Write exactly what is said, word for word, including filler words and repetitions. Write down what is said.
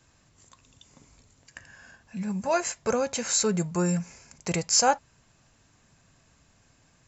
любовь против судьбы тридцатая